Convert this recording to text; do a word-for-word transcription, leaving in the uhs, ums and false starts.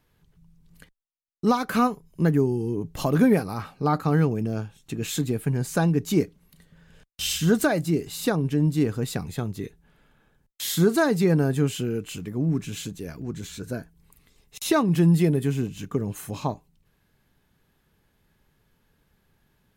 拉康那就跑得更远了，拉康认为呢，这个世界分成三个界，实在界、象征界和想象界。实在界呢就是指这个物质世界，物质实在；象征界呢就是指各种符号。